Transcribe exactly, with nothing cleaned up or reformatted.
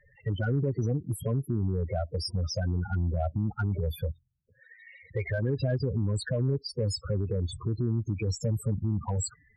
Entlang der gesamten Frontlinie gab es nach seinen Angaben Angriffe. Der Kreml teilte in Moskau mit, dass Präsident Putin die gestern von ihm aus